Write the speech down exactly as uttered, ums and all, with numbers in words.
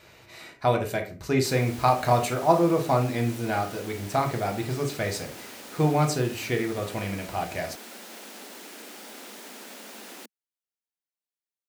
how it affected policing, pop culture, all the little fun ins and outs that we can talk about, because let's face it, who wants a shitty little twenty minute podcast?